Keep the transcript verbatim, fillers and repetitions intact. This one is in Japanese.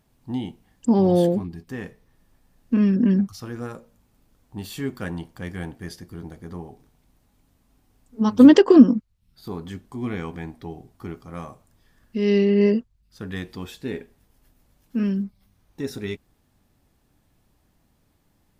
に申し込んでて、うんうん、なんかそれがにしゅうかんにいっかいぐらいのペースで来るんだけど、まとめてくんの？そうじゅっこぐらいお弁当来るから、へえ。それ冷凍して、うん。でそれ